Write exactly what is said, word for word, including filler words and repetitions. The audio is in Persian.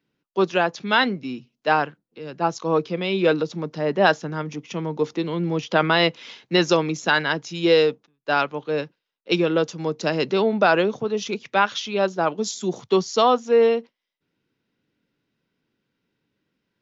قدرتمندی در دستگاه حاکمه ایالات متحده هستن، همونجور که شما گفتین اون مجتمع نظامی صنعتی در واقع ایالات متحده اون برای خودش یک بخشی از در واقع سوخت و ساز